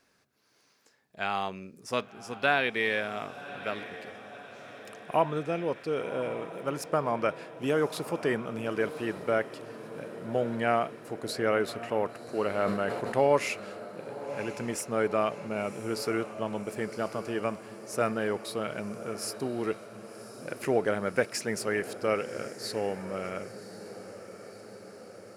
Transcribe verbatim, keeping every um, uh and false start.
Um, så, att, så där är det väldigt mycket. Ja, men det där låter eh, väldigt spännande. Vi har ju också fått in en hel del feedback. Många fokuserar ju såklart på det här med courtage. Är lite missnöjda med hur det ser ut bland de befintliga alternativen. Sen är ju också en, en stor fråga det här med växlingsavgifter som